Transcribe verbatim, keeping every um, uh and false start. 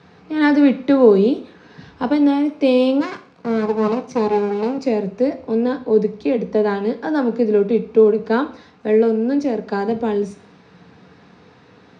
ഞാനത് വിട്ടുപോയി. അപ്പോൾ എന്തായാലും തേങ്ങ അതുപോലെ ചെറിയുള്ളിയും ചേർത്ത് ഒന്ന് ഒതുക്കി എടുത്തതാണ്. അത് നമുക്ക് ഇതിലോട്ട് ഇട്ട് കൊടുക്കാം. വെള്ളമൊന്നും ചേർക്കാതെ പൾസ്